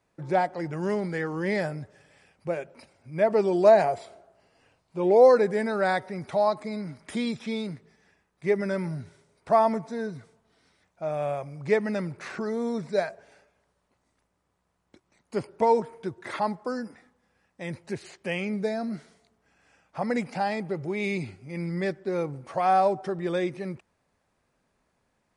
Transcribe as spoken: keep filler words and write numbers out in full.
exactly the room they were in, but nevertheless, the Lord had interacting, talking, teaching, giving them promises, um, giving them truths that are supposed to comfort and sustain them. How many times have we, in the midst of trial, tribulation,